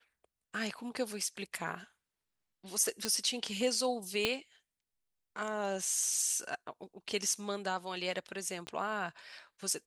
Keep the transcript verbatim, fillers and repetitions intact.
Ai, como que eu vou explicar? Você, você tinha que resolver as, a- o o que eles mandavam ali era, por exemplo, ah, você